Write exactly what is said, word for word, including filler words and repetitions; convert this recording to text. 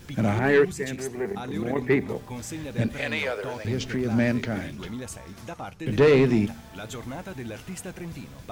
and a higher standard of living for more people than any other in the history of mankind. Today, the